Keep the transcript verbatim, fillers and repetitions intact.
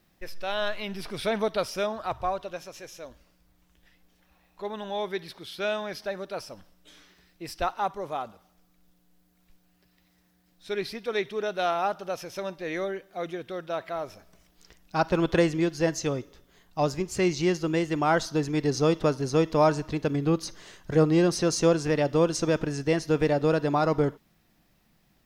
Está em discussão e votação a pauta dessa sessão. Como não houve discussão, está em votação. Está aprovado. Solicito a leitura da ata da sessão anterior ao diretor da Casa. Ata número três mil duzentos e oito. Aos vinte e seis dias do mês de março de dois mil e dezoito, às dezoito horas e trinta minutos, reuniram-se os senhores vereadores sob a presidência do vereador Ademar Alberto.